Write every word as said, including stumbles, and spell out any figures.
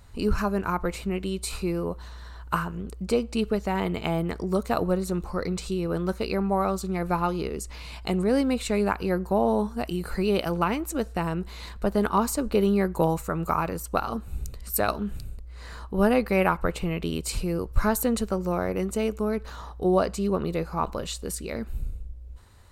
you have an opportunity to um, dig deep within and look at what is important to you and look at your morals and your values and really make sure that your goal that you create aligns with them, but then also getting your goal from God as well. So what a great opportunity to press into the Lord and say, Lord, what do you want me to accomplish this year?